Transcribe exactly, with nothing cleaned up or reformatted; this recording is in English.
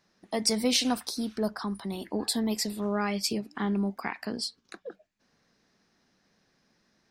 A division of Keebler Company also makes a variety of animal crackers.